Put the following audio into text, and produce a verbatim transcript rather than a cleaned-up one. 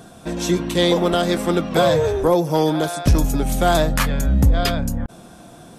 She came when I hit from the back. Roll home, that's the truth and the fact.